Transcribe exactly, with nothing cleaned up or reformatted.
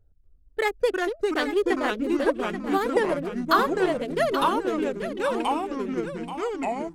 ప్రత్యక్ష సంగీత మాధ్యమంలో వాతావరణం ఆహ్లాదంగా